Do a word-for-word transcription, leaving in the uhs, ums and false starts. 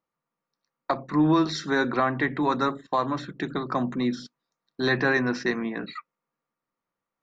Approvals were granted to other pharmaceutical companies later in the same year.